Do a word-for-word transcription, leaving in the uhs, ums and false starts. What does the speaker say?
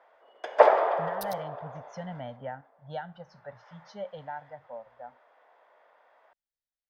Nala era in posizione media, di ampia superficie e larga corda.